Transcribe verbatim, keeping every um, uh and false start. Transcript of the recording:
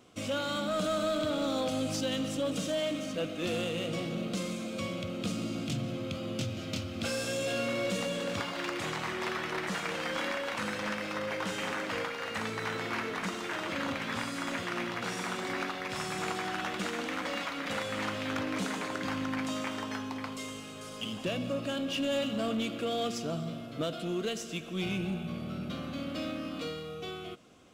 C'ho un senso senza te. Il tempo cancella ogni cosa, ma tu resti qui.